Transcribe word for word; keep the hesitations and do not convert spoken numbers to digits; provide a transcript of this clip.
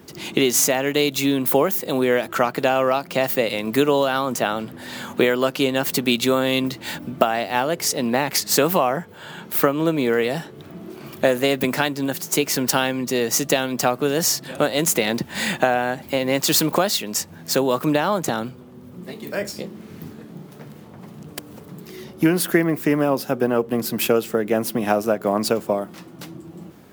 It is Saturday, June fourth, and we are at Crocodile Rock Cafe in good old Allentown. We are lucky enough to be joined by Alex and Max so far from Lemuria. Uh, they have been kind enough to take some time to sit down and talk with us, uh, and stand, uh, and answer some questions. So welcome to Allentown. Thank you. Thanks. Yeah. You and Screaming Females have been opening some shows for Against Me. How's that gone so far?